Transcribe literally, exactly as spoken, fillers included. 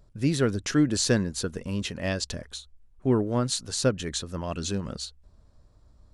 These are the true descendants of the ancient Aztecs, who were once the subjects of the Montezumas.